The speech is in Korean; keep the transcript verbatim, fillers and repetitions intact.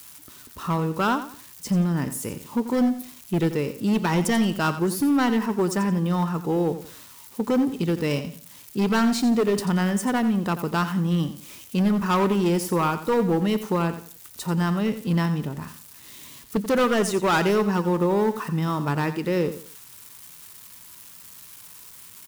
바울과 쟁론할세 혹은 이르되 이 말장이가 무슨 말을 하고자 하느뇨 하고 혹은 이르되 이방 신들을 전하는 사람인가 보다 하니 이는 바울이 예수와 또 몸의 부활 전함을 인함이러라. 붙들어 가지고 아레오바고로 가며 말하기를